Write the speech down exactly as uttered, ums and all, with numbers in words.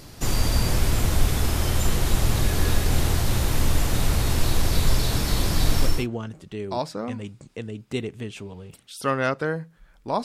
what they wanted to do. Also, and they and they did it visually. Just throwing it out there.